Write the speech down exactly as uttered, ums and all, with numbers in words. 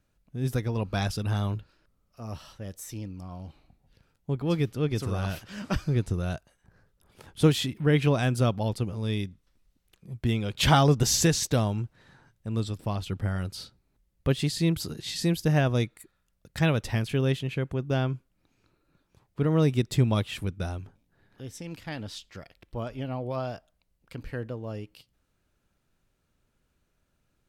He's like a little basset hound. Oh, that scene though. We'll we'll get we'll get it's to rough. that. We'll get to that. So she Rachel ends up ultimately being a child of the system and lives with foster parents. But she seems she seems to have like kind of a tense relationship with them. We don't really get too much with them. They seem kind of strict, but you know what? Compared to like